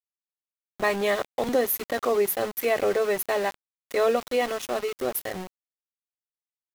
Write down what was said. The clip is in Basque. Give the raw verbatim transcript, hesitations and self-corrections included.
Baina, ondo hezitako bizantziar oro bezala, teologian oso aditua zen.